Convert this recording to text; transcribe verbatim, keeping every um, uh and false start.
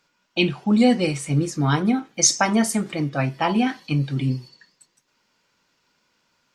En julio de ese mismo año, España se enfrentó a Italia en Turín.